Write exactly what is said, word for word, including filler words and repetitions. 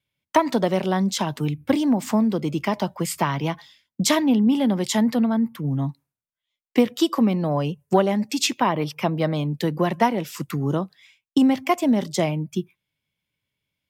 tanto da aver lanciato il primo fondo dedicato a quest'area già nel millenovecentonovantuno. Per chi come noi vuole anticipare il cambiamento e guardare al futuro, i mercati emergenti